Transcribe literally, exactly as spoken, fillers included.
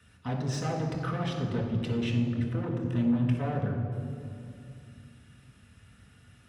I decided to crush the deputation before the thing went farther.